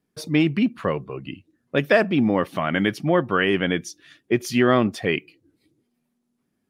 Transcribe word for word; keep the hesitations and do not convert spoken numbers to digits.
me be pro Boogie. Like, that'd be more fun, and it's more brave, and it's it's your own take.